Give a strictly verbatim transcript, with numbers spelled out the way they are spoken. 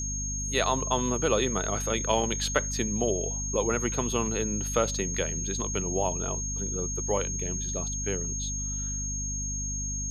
Yeah, I'm I'm a bit like you, mate. I think I'm expecting more. Like whenever he comes on in the first team games, it's not been a while now. I think the the Brighton game was his last appearance.